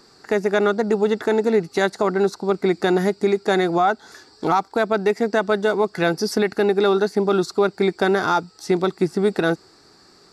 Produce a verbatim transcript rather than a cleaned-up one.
कैसे करना होता है, डिपॉजिट करने के लिए रिचार्ज का बटन उसके ऊपर क्लिक करना है। क्लिक करने के बाद आपको यहाँ पर देख सकते हैं, यहाँ पर जो वो करेंसी सेलेक्ट करने के लिए बोलता है सिंपल उसके ऊपर क्लिक करना है। आप सिंपल किसी भी करेंसी